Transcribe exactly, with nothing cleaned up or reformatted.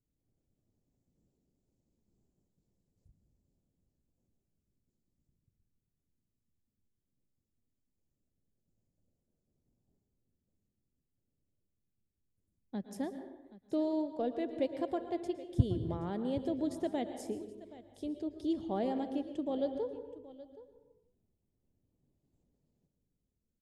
আচ্ছা, তো গল্পের প্রেক্ষাপটটা ঠিক কি? মা নিয়ে তো বুঝতে পারছি, কিন্তু কি হয় আমাকে একটু বলো তো।